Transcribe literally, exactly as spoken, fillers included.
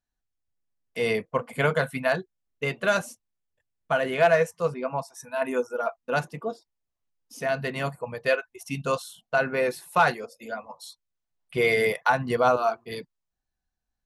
Eh, porque creo que al final, detrás, para llegar a estos, digamos, escenarios dra- drásticos, se han tenido que cometer distintos, tal vez, fallos, digamos, que han llevado a que